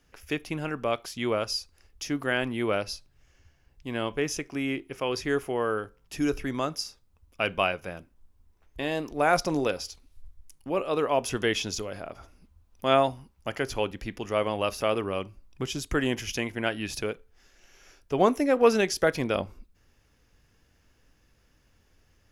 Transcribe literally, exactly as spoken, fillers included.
fifteen hundred bucks U S, two grand U S. You know, basically, if I was here for two to three months, I'd buy a van. And last on the list, what other observations do I have? Well, like I told you, people drive on the left side of the road, which is pretty interesting if you're not used to it. The one thing I wasn't expecting, though,